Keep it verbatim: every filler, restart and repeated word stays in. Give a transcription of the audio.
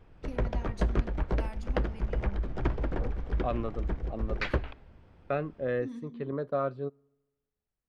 Kelime dercime, dercime güveniyorum. Anladım, anladım. Ben e, sizin kelime dağarcığınız